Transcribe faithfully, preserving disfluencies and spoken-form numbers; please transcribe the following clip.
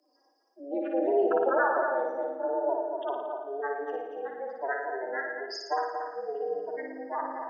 Diffusione popolata presenta un uomo, una legittima speranza dell'artista, diventa